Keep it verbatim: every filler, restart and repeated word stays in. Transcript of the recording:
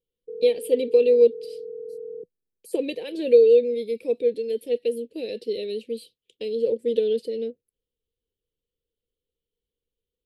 Ja, Sunny Bollywood ist auch mit Angelo irgendwie gekoppelt in der Zeit bei Super R T L, wenn ich mich eigentlich auch wieder recht erinnere.